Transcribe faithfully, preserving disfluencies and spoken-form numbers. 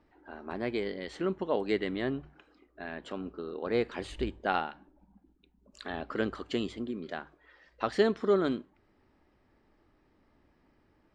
아, 만약에 슬럼프가 오게 되면 아, 좀 그 오래 갈 수도 있다. 아, 그런 걱정이 생깁니다. 박세현 프로는